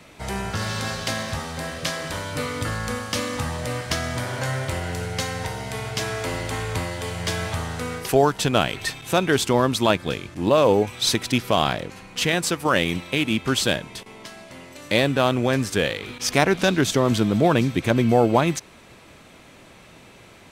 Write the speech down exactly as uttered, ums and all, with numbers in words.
For tonight, thunderstorms likely, low sixty-five, chance of rain eighty percent. And on Wednesday, scattered thunderstorms in the morning becoming more widespread.